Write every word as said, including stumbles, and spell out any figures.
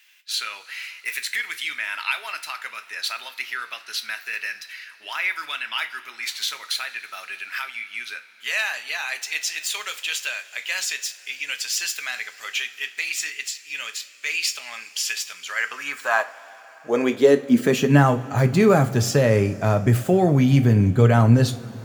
So, if it's good with you, man, I want to talk about this. I'd love to hear about this method and why everyone in my group, at least, is so excited about it and how you use it. Yeah, yeah, it's it's it's sort of just a, I guess it's, you know, it's a systematic approach. It it base it's you know it's based on systems, right? I believe that when we get efficient. Now, I do have to say, uh, before we even go down this